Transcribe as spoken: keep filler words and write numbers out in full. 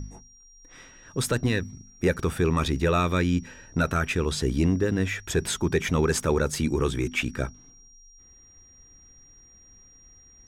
Ostatně, jak to filmaři dělávají, natáčelo se jinde než před skutečnou restaurací u rozvědčíka.